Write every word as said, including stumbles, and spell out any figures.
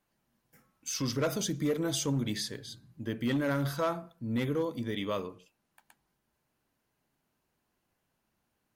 Sus brazos y piernas son grises, de piel naranja, negro y derivados.